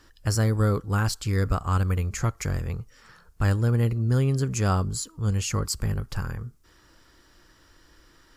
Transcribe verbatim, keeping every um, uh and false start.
As I wrote last year about automating truck driving by eliminating millions of jobs within a short span of time.